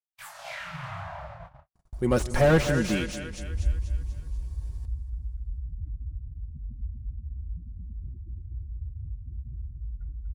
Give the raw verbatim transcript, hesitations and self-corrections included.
We must perish indeed.